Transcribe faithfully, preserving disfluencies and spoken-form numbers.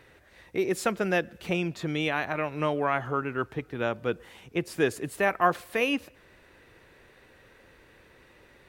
It's something that came to me. I, I don't know where I heard it or picked it up, but it's this. It's that our faith